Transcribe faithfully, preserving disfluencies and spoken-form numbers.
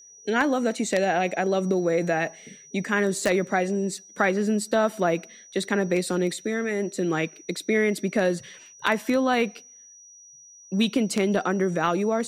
And I love that you say that. Like, I love the way that you kind of set your prizes, prizes and stuff, like just kind of based on experiments and like experience, because I feel like we can tend to undervalue our